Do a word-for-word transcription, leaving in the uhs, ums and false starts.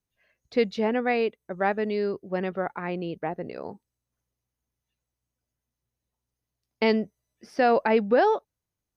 to generate revenue whenever I need revenue. And so I will